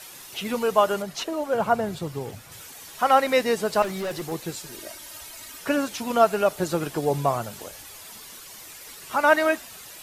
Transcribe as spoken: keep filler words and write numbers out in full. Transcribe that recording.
기름을 바르는 체험을 하면서도 하나님에 대해서 잘 이해하지 못했습니다. 그래서 죽은 아들 앞에서 그렇게 원망하는 거예요. 하나님을